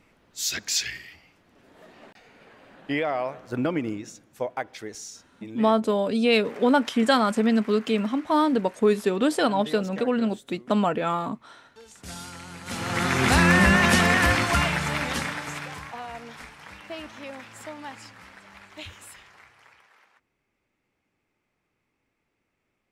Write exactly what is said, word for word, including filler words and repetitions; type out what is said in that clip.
Sexy. Here are the nominees for actress. 맞아. 이게 워낙 길잖아. 재밌는 보드게임 한 판 하는데 막 거의 여덟 시간, 아홉 시간 넘게 걸리는 것도 있단 말이야. Um, thank you so much. Thanks.